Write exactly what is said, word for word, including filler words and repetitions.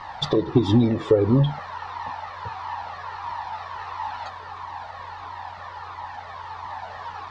his new friend.